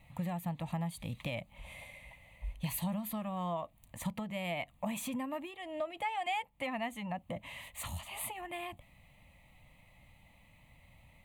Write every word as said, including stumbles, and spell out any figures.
奥澤さんと話していて、いやそろそろ外で美味しい生ビール飲みたいよねっていう話になって、そうですよね